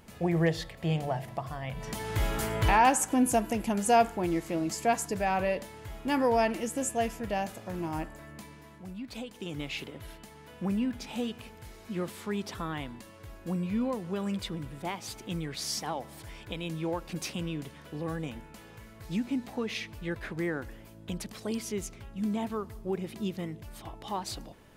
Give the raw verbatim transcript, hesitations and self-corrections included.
we risk being left behind. Ask when something comes up, when you're feeling stressed about it. Number one, is this life or death or not? When you take the initiative, when you take your free time, when you are willing to invest in yourself and in your continued learning, you can push your career into places you never would have even thought possible.